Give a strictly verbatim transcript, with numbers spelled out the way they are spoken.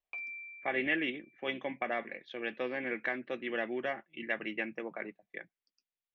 Farinelli fue incomparable, sobre todo en el canto di bravura y la brillante vocalización.